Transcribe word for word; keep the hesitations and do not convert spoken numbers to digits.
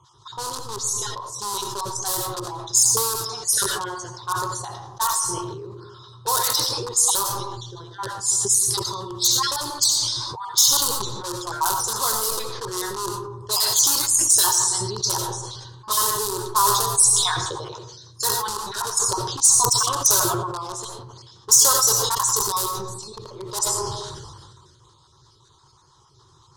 honing your skills, doing things that are related to school, take subjects and topics that fascinate you, or educate yourself in a field that is going to hold you challenge or change your jobs, or make a career move. The key to success is in details. Monitor your projects carefully. So when you have some peaceful times are on the horizon, the storms of past ago, you can see that your destiny